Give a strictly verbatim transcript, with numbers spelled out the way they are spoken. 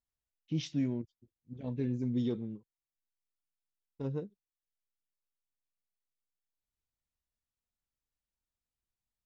Hiç duymamıştım. Can Deniz'in bu yanını. Hı hı.